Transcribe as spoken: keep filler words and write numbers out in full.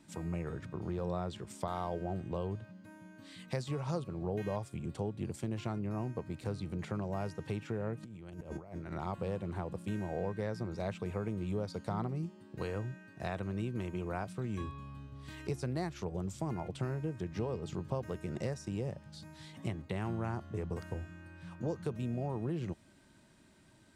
for marriage but realize your file won't load? Has your husband rolled off of you, told you to finish on your own, but because you've internalized the patriarchy, you end up writing an op-ed on how the female orgasm is actually hurting the U S economy? Well, Adam and Eve may be right for you. It's a natural and fun alternative to joyless Republican S E X, and downright biblical. What could be more original?